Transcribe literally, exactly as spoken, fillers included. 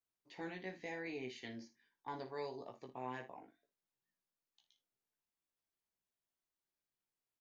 Alternative variations on the role of the Bible.